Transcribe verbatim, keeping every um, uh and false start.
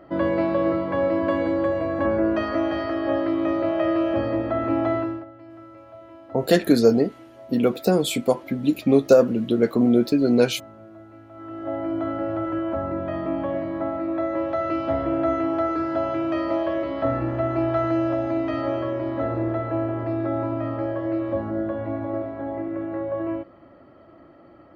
En quelques années, il obtint un support public notable de la communauté de Nashville.